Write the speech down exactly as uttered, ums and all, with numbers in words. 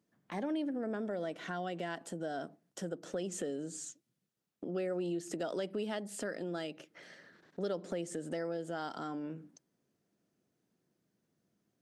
I don't even remember like how I got to the to the places where we used to go. Like we had certain like little places. There was a um